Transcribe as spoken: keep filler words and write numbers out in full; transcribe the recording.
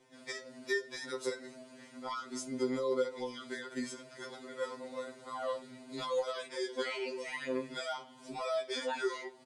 I'm saying? I just need to know that one day a piece of feeling that I'm going to know what I did wrong. Now, what I did do.